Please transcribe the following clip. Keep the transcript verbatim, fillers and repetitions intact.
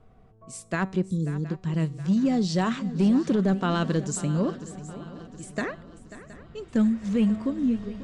Está preparado para viajar dentro da palavra do Senhor? Está? Então vem comigo.